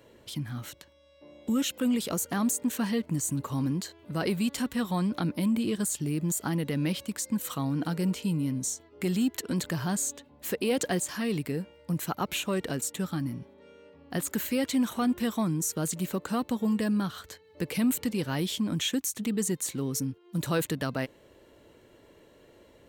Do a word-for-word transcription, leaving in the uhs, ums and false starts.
Ursprünglich aus ärmsten Verhältnissen kommend, war Evita Perón am Ende ihres Lebens eine der mächtigsten Frauen Argentiniens, geliebt und gehasst, verehrt als Heilige und verabscheut als Tyrannin. Als Gefährtin Juan Peróns war sie die Verkörperung der Macht, bekämpfte die Reichen und schützte die Besitzlosen und häufte dabei